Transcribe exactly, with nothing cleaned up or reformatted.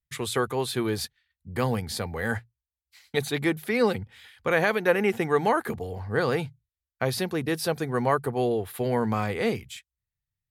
social circles who is going somewhere. It's a good feeling, but I haven't done anything remarkable, really. I simply did something remarkable for my age.